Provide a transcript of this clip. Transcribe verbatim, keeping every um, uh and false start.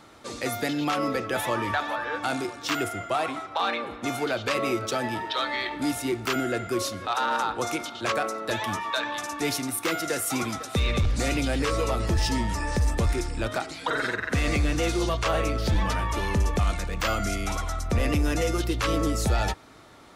Es ben manu be da following. Ambe chile fu party. Niveau la bed e jungie. We see it gonu la gushi. Walk it like a talkie. Station is sketchy da siri. Meaning a nigga van gushi. Walk it like a meaning a nigga van party. Shumarato. I'm a dummy. Meaning a nigga te Jimmy swag.